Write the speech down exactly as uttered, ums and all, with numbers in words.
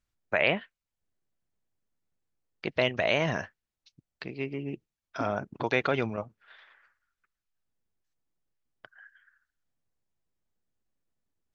Vẽ. Cái pen vẽ hả? Cái cái cái ờ, ok có dùng rồi.